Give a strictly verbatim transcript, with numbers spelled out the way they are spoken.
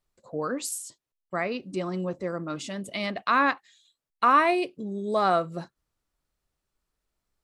course, right? Dealing with their emotions. And I, I love